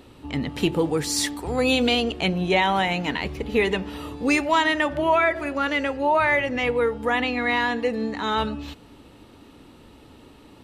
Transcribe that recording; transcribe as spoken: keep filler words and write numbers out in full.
And the people were screaming and yelling, and I could hear them, "We won an award, we won an award," and they were running around and um,